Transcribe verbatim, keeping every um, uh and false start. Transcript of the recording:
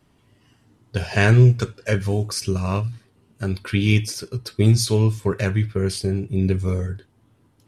The hand that evokes love and creates a twin soul for every person in the world.